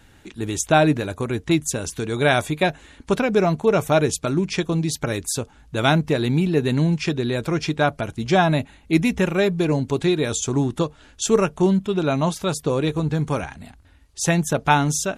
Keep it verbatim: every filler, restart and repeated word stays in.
Le vestali della correttezza storiografica potrebbero ancora fare spallucce con disprezzo davanti alle mille denunce delle atrocità partigiane e deterrebbero un potere assoluto sul racconto della nostra storia contemporanea. Senza Pansa